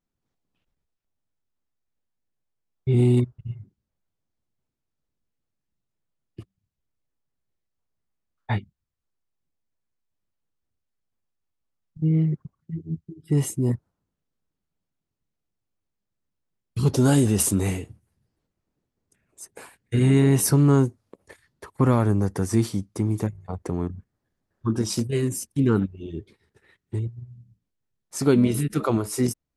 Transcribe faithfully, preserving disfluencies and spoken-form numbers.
えー、はい。えー、いいですね。ことないですね。えー、そんなところあるんだったらぜひ行ってみたいなって思います。本当に自然好きなんで、えーすごい水とかも水